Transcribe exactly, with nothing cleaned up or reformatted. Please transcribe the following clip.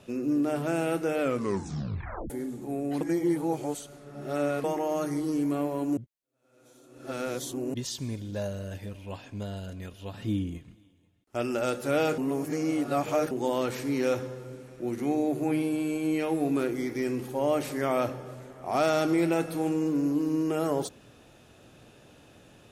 إن هذا في الأولى حسن إبراهيم وموسى. بسم الله الرحمن الرحيم. هل أتاك في ضحك غاشية وجوه يومئذ خاشعة عاملة ناصبة